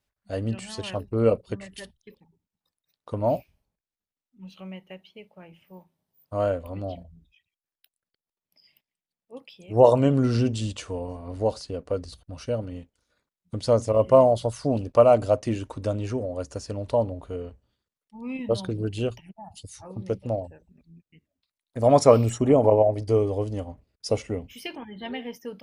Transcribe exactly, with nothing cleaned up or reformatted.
À la limite, tu Vraiment, sèches un euh, peu, après tu... remettre à te- pied, quoi. Comment? On se remet à pied, quoi, il faut. Ouais, Le vraiment. dimanche. Ok, Voire même le jeudi, tu vois. À voir s'il n'y a pas des trucs moins chers, mais comme ça, ça va pas, on oui. s'en fout. On n'est pas là à gratter jusqu'au dernier jour, on reste assez longtemps, donc... euh, Tu Oui, vois ce non, que je veux mais dire? On totalement. s'en fout Ah oui, mais complètement. totalement. Et vraiment, ça va nous saouler, on va avoir envie de, de revenir, hein. Sache-le. Tu sais qu'on n'est jamais resté autant